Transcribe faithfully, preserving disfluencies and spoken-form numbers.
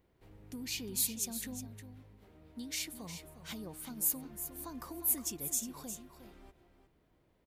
都市喧嚣中，您是否还有放松、放空自己的机会？